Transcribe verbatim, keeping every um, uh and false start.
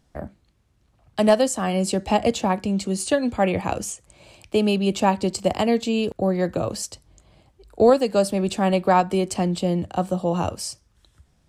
Another sign is your pet attracting to a certain part of your house. They may be attracted to the energy or your ghost, or the ghost may be trying to grab the attention of the whole house.